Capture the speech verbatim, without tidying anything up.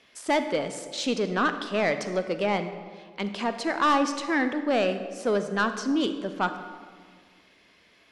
Said this, she did not care to look again, and kept her eyes turned away so as not to meet the fox.